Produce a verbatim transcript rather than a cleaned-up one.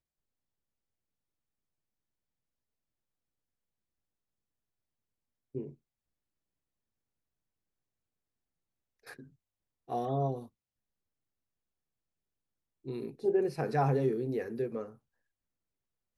嗯，哦，嗯，这边的产假好像有一年，对吗？